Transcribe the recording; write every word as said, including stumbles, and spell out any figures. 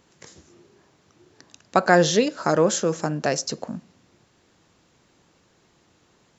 покажи хорошую фантастику